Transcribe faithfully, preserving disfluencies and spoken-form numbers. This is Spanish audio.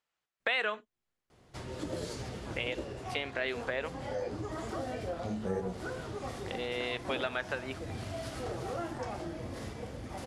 Pero, pero, siempre hay un pero. Un pero. Eh, pues la maestra dijo.